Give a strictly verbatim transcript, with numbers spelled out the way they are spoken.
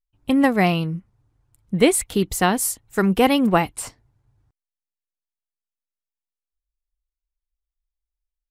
in the rain. This keeps us from getting wet.